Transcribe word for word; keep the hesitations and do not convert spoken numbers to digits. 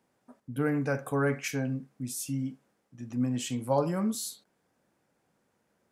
During that correction, we see the diminishing volumes.